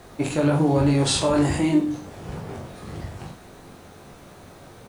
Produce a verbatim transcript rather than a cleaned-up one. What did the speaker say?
له ولي الصالحين